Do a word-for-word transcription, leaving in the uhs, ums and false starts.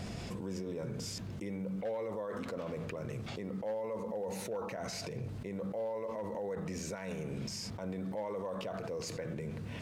resilience in all of our economic planning, in all of our forecasting, in all of our designs, and in all of our capital spending.